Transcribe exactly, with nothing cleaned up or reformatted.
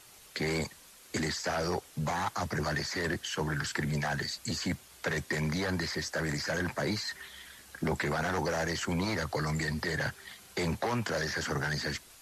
que el Estado va a prevalecer sobre los criminales. Y si pretendían desestabilizar el país, lo que van a lograr es unir a Colombia entera en contra de esas organizaciones.